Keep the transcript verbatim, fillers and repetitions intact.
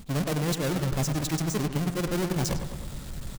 He went by the mayor's road and crossing to the streets of the city, came before the Puerto Rican Council.